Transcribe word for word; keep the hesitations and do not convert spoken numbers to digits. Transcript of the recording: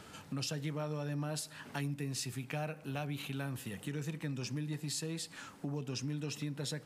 nos ha llevado además a intensificar la vigilancia. Quiero decir que en dos mil dieciséis hubo dos mil doscientas actividades